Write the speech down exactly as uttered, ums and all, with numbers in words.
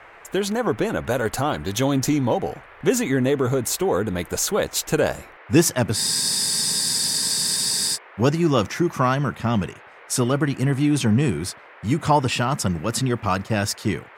There's never been a better time to join T-Mobile. Visit your neighborhood store to make the switch today. This episode, whether you love true crime or comedy, celebrity interviews or news, you call the shots on what's in your podcast queue.